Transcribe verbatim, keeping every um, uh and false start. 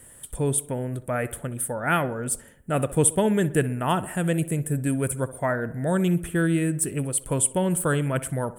postponed by twenty-four hours. Now, the postponement did not have anything to do with required mourning periods. It was postponed for a much more